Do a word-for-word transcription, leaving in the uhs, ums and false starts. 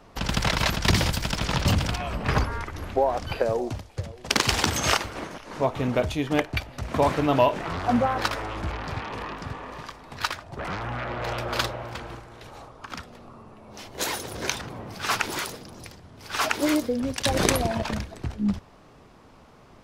What a kill. Fucking bitches, mate. Fucking them up. I'm back. What are you doing?